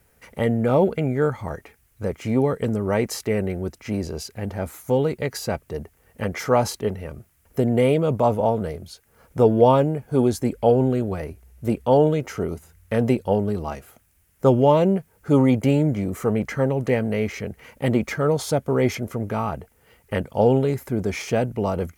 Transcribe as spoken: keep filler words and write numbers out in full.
and know in your heart that you are in the right standing with Jesus and have fully accepted and trust in Him, the name above all names, the one who is the only way, the only truth, and the only life, the one who redeemed you from eternal damnation and eternal separation from God, and only through the shed blood of